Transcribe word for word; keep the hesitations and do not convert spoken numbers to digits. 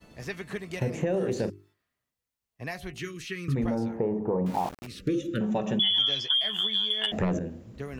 as if it couldn't get any worse. Is a and that's what Joe Shane's presser. Going up, which unfortunately he does it every year present. During